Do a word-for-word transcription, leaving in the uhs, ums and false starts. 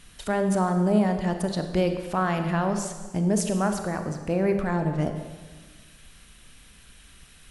Friends on Land had such a big, fine house, and Mister Muskrat was very proud of it.